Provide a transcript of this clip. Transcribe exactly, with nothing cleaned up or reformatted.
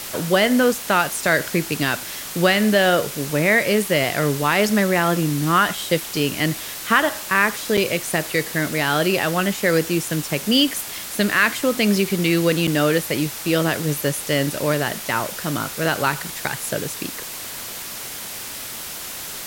When those thoughts start creeping up, when the where is it or why is my reality not shifting, and how to actually accept your current reality, I want to share with you some techniques, some actual things you can do when you notice that you feel that resistance or that doubt come up, or that lack of trust, so to speak.